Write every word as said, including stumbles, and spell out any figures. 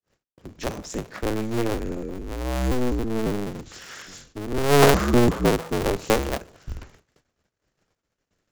jobs and career. Okay lah.